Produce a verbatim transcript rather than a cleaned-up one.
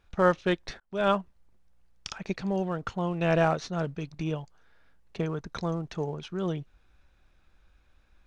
Perfect. Well, I could come over and clone that out. It's not a big deal. Okay, with the clone tool, it's really